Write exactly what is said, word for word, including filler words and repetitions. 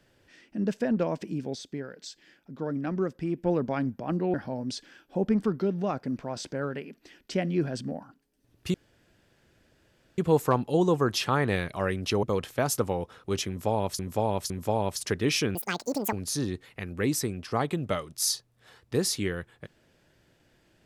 and to fend off evil spirits. A growing number of people are buying bundle homes, hoping for good luck and prosperity. Tian Yu has more. People from all over China are enjoying Boat Festival, which involves involves involves traditions like eating zongzi and racing dragon boats. This year,